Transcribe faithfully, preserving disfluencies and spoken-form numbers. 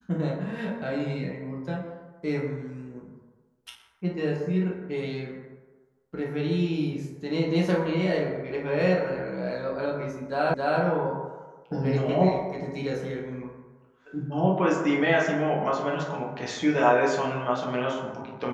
Ahí, ahí me gusta. Em, ¿qué te iba a decir? Eh, ¿preferís, tenés, tenés alguna idea de lo que querés ver? ¿Algo, algo que visitar o, o querés que No, te, que te tire así alguno? no, pues dime así mo- más o menos como qué ciudades son más o menos un poquito